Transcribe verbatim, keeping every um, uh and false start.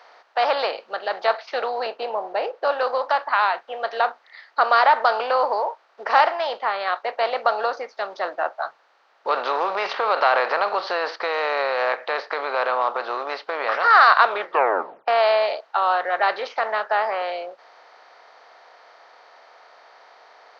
पहले मतलब जब शुरू हुई थी मुंबई तो लोगों का था कि मतलब हमारा बंगलो हो, घर नहीं था यहाँ पे, पहले बंगलो सिस्टम चलता था। वो जुहू बीच पे बता रहे थे ना कुछ इसके एक्टर्स के भी घर है वहाँ पे, जुहू बीच पे भी है ना। हाँ, अमित है और राजेश खन्ना का है।